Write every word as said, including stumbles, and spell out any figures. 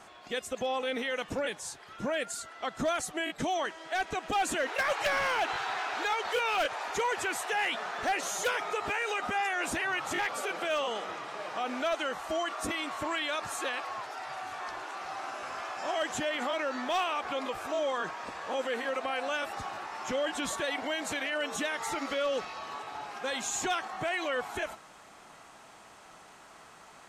Gets the ball in here to Prince. Prince across midcourt at the buzzer. No good! No good! Georgia State has shocked the Baylor Bears here in Jacksonville. Another fourteen three upset. R J Hunter mobbed on the floor over here to my left. Georgia State wins it here in Jacksonville. They shocked Baylor fifty.